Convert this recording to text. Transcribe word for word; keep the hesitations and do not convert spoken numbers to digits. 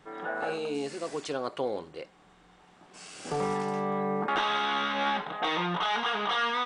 えー、それからこちらがトーンで。